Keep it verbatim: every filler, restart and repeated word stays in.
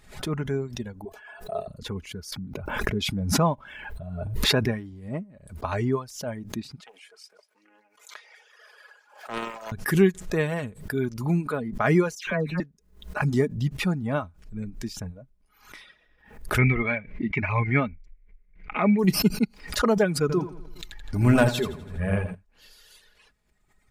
쪼르륵이라고 아, 적어주셨습니다. 그러시면서 아, 샤다이의 By Your Side 신청해 주셨어요. 아, 그럴 때 그 누군가 By Your Side 난 네, 네 편이야 라는 뜻이잖아. 그런 노래가 이렇게 나오면 아무리 천하장사도 눈물 나죠. 네.